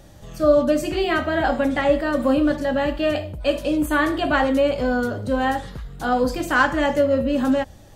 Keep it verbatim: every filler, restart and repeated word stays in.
सो so basically यहाँ पर बंटाई का वही मतलब है कि एक इंसान के बारे में जो है उसके साथ रहते हुए भी हमें